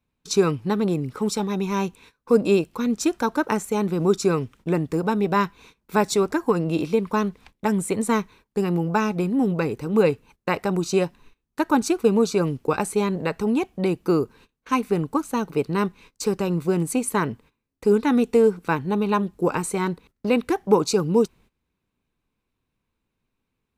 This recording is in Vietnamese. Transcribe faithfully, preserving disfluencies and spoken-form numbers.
trường năm hai nghìn không trăm hai mươi hai, Hội nghị quan chức cao cấp a sê an về môi trường lần thứ ba mươi ba và chuỗi các hội nghị liên quan đang diễn ra từ ngày mùng ba đến mùng bảy tháng mười tại Campuchia. Các quan chức về môi trường của a sê an đã thống nhất đề cử hai vườn quốc gia của Việt Nam trở thành vườn di sản thứ năm mươi tư và năm mươi lăm của a sê an lên cấp Bộ trưởng Môi trường.